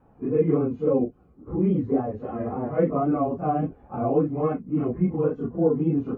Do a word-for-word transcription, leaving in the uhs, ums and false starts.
the video. And so please, guys, I, I hype on it all the time. I always want, you know, people that support me to support